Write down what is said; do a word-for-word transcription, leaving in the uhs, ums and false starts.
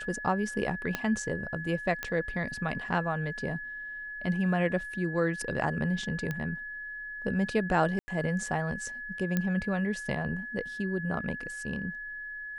was obviously apprehensive of the effect her appearance might have on Mitya, and he muttered a few words of admonition to him. But Mitya bowed his head in silence, giving him to understand that he would not make a scene.